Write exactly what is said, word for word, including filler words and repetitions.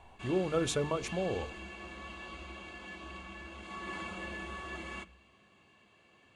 You all know so much more.